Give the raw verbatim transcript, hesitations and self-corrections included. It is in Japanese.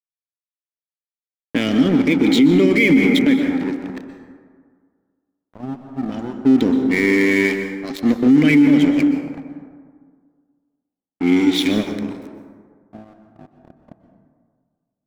いや、なんか結構人狼ゲームに近いかな。ああ、なるほど。えー、あ、そのオンラインバージョンある。えー、知らなかった。